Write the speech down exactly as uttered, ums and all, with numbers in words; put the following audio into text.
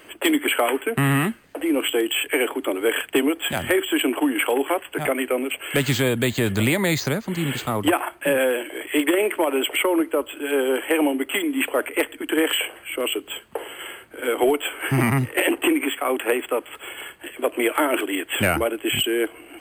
Tineke Schouten, mm-hmm. die nog steeds erg goed aan de weg timmert. Ja. Heeft dus een goede school gehad, dat ja. kan niet anders. Beetje, beetje de leermeester hè, van Tineke Schouten. Ja, uh, ik denk, maar dat is persoonlijk dat uh, Herman Bekien, die sprak echt Utrechts, zoals het uh, hoort. Mm-hmm. En Tineke Schouten heeft dat wat meer aangeleerd. Ja. Maar dat is... Uh,